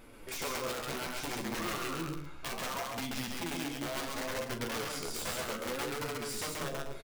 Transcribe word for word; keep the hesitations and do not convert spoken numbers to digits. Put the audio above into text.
show that I can actually learn about B G P on all of the devices. So I have a very, very simple